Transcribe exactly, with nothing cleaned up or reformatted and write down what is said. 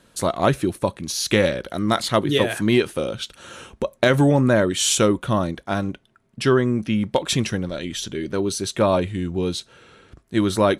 It's like, I feel fucking scared. And that's how it yeah. felt for me at first. But everyone there is so kind. And during the boxing training that I used to do, there was this guy who was, it was like